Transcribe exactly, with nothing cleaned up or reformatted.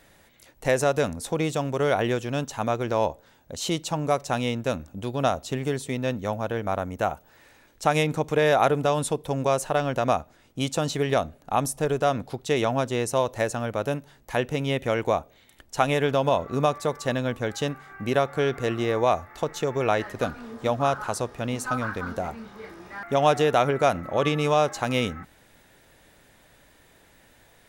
대사 등 소리 정보를 알려주는 자막을 넣어 시청각 장애인 등 누구나 즐길 수 있는 영화를 말합니다. 장애인 커플의 아름다운 소통과 사랑을 담아 이천십일 년 암스테르담 국제영화제에서 대상을 받은 달팽이의 별과 장애를 넘어 음악적 재능을 펼친 미라클 벨리에와 터치 오브 라이트 등 영화 다섯 편이 상영됩니다. 영화제 나흘간 어린이와 장애인,